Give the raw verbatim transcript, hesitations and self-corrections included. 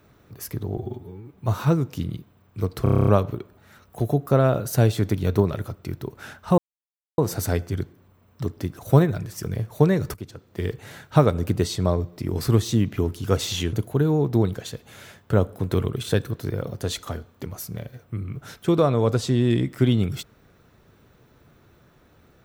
ですけど、まあ、歯茎のトラブル、ここから最終的にはどうなるかっていうと、歯を支えているのって骨なんですよね。骨が溶けちゃって歯が抜けてしまうっていう恐ろしい病気が歯周で、これをどうにかしたい、プラークコントロールしたいということで私通ってますね、うん、ちょうどあの私クリーニングして